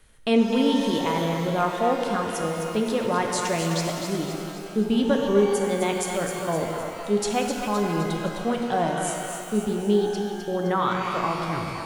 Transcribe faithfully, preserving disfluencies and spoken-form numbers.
And we, he added, with our whole counsel, think it right strange that ye, who be but brutes and inexpert folk, do take upon you to appoint us, who be meet or not for our count.